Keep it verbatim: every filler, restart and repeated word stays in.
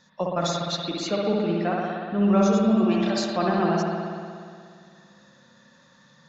o per subscripció pública, nombrosos monuments responen a les